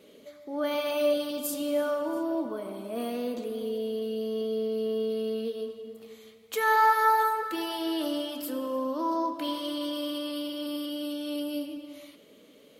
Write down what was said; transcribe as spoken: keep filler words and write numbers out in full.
为救为利，征必足必，